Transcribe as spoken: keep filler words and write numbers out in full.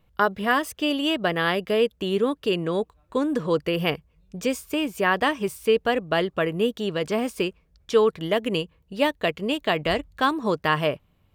अभ्यास के लिए बनाए गए तीरों के नोक कुंद होते हैं जिससे ज़्यादा हिस्से पर बल पड़ने की वजह से चोट लगने या कटने का डर कम होता है।